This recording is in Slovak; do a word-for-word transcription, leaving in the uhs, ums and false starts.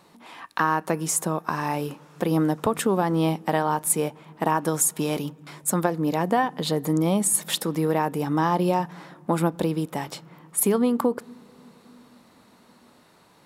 a takisto aj príjemné počúvanie relácie Radosť viery. Som veľmi rada, že dnes v štúdiu Rádia Mária môžeme privítať Silvinku,